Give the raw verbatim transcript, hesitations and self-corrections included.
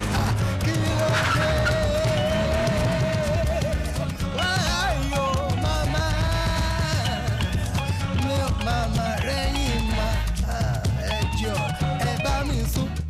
Mama, Reyima, ẹjọ́ ẹ bá mi sùn.